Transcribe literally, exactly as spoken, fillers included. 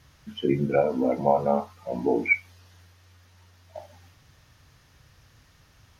Srindra, Varmana, Kamboja.